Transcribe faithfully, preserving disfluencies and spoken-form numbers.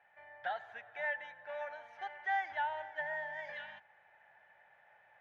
दस केड़ी कोल सुच्चे यार दे